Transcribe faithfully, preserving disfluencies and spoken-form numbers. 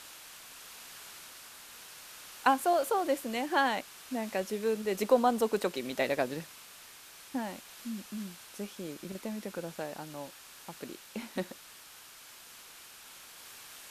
あ、そう、そうですね。はい。なんか自分で自己満足貯金みたいな感じで。はい。うんうん。ぜひ入れてみてください。あの、アプリ。